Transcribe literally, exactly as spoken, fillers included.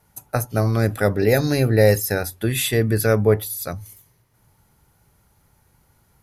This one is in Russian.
Основной проблемой является растущая безработица.